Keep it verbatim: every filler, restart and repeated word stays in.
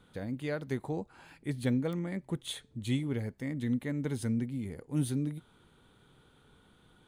चाहें कि यार देखो इस जंगल में कुछ जीव रहते हैं जिनके अंदर जिंदगी है, उन जिंदगी